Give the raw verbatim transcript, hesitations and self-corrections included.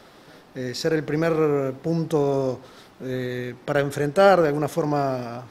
eh, ser el primer punto eh, para enfrentar de alguna forma